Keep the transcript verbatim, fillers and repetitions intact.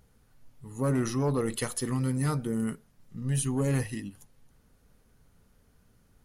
Voit le jour dans le quartier londonien de Muswell Hill.